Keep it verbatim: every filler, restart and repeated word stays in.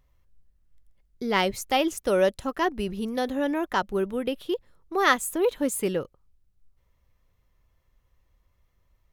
Lifestyle ষ্ট'ৰত থকা বিভিন্ন ধৰণৰ কাপোৰবোৰ দেখি মই আচৰিত হৈছিলোঁ।